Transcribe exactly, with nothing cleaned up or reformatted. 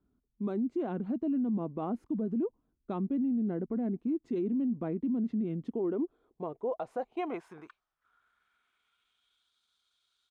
మంచి అర్హతలున్న మా బాస్కు బదులు కంపెనీని నడపడానికి చైర్మన్ బయటి మనిషిని ఎంచుకోవడం మాకు అసహ్యం వేసింది.